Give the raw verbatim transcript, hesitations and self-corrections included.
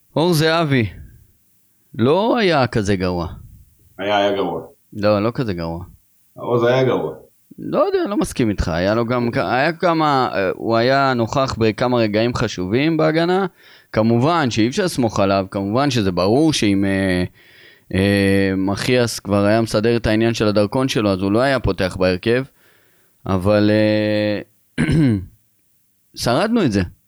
אור זהבי, לא היה כזה גרוע. היה, היה גרוע. לא, לא כזה גרוע. אור זה היה גרוע. לא יודע, לא מסכים איתך. היה לו גם, היה כמה, הוא היה נוכח בכמה רגעים חשובים בהגנה. כמובן שאי אפשר לסמוך עליו, כמובן שזה ברור שאם אה, אה, מחיאס כבר היה מסדר את העניין של הדרכון שלו, אז הוא לא היה פותח בהרכב. אבל אה, שרדנו את זה.